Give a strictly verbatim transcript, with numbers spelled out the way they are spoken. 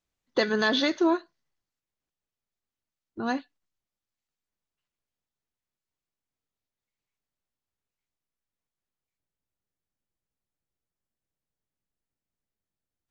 T'aimes nager, toi? Ouais.